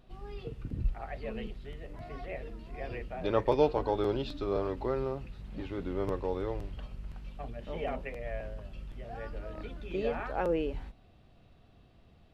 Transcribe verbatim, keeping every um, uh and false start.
Il n'y en a pas d'autres accordéonistes dans le coin là, qui jouaient du même accordéon? Ah mais si, il y avait le Liti là. Ah oui.